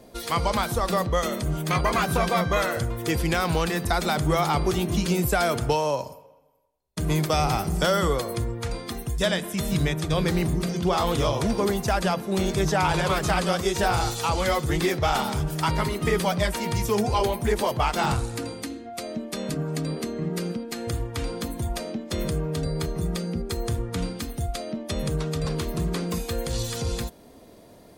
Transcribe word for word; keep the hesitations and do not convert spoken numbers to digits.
My bomb sugar bird, my bomb sugar bird. If you not money, that's like bro, I put in key inside a ball. In bar, zero. Jealous city, man, don't make me bruise to on yo. Who go in charge of food in Asia? I never charge on Asia. I want you bring it back. I come in pay for F C B, so who I want play for Baga?